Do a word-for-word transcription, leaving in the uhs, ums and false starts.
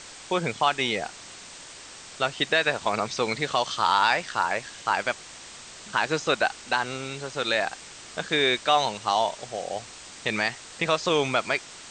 พูดถึงข้อดีอ่ะเราคิดได้แต่ของซัมซุงที่เขาขายขายขายแบบขายสุดๆอ่ะดันสุดๆเลยอ่ะก็คือกล้องของเขาโอ้โหเห็นไหมที่เขาซูมแบบไม่